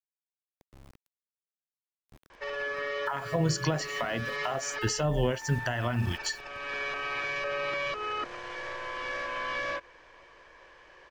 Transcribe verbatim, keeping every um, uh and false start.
Ahau is classified as the Southwestern Tai language.